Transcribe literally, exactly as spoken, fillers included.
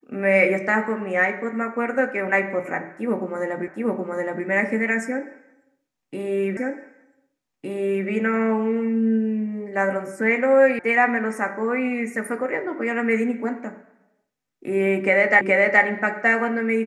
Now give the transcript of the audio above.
Me, yo estaba con mi iPod, me acuerdo, que es un iPod antiguo, como de la, como de la primera generación, y, y vino un ladronzuelo y Tera me lo sacó y se fue corriendo, pues yo no me di ni cuenta. Y quedé tan, quedé tan impactada cuando me di